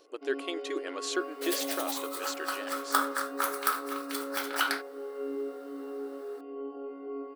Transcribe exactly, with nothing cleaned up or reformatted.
but there came to him a certain distrust of Mister Jenks.